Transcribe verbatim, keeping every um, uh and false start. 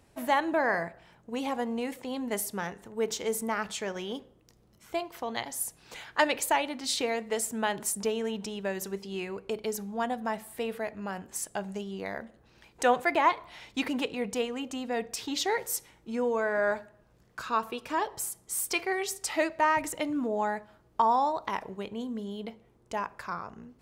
November, we have a new theme this month, which is naturally thankfulness. I'm excited to share this month's daily devos with you. It is one of my favorite months of the year. Don't forget, you can get your Daily Devo t-shirts, your coffee cups, stickers, tote bags, and more, all at whitney mead dot com.